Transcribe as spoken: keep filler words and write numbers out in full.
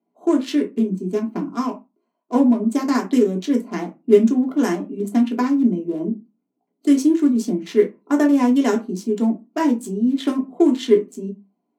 获释并即将返澳。欧盟加大对俄制裁，援助乌克兰逾三十八亿美元。最新数据显示，澳大利亚医疗体系中外籍医生、护士及